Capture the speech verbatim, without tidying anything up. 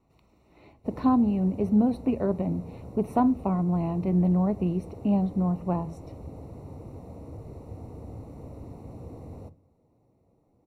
The commune is mostly urban, with some farmland in the northeast and northwest.